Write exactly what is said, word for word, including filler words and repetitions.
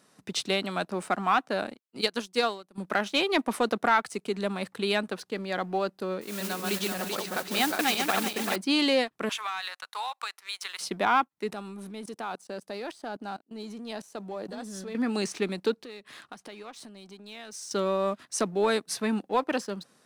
впечатлением этого формата. Я даже делала там упражнения по фотопрактике для моих клиентов, с кем я работаю, именно в личной работе как ментора, чтобы они приходили, проживали этот опыт, видели себя. Ты там в медитации остаешься одна наедине с собой, да, mm-hmm. со своими мыслями. Тут ты остаешься наедине с собой, своим образом.